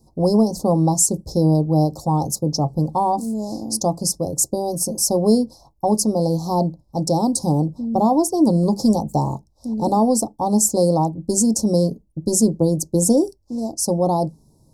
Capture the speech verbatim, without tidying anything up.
We went through a massive period where clients were dropping off, yeah. stockists were experiencing. So we ultimately had a downturn, mm. but I wasn't even looking at that. Mm. And I was honestly like busy to me, busy breeds busy. Yeah. So what I